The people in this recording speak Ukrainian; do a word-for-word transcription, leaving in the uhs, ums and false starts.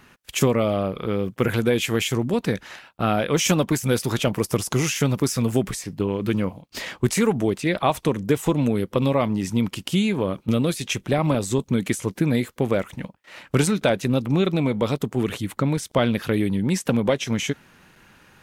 вчора, переглядаючи ваші роботи. Ось що написано, я слухачам просто розкажу, що написано в описі до, до нього. У цій роботі автор деформує панорамні знімки Києва, наносячи плями азотної кислоти на їх поверхню. В результаті над мирними багатоповерхівками спальних районів міста ми бачимо, що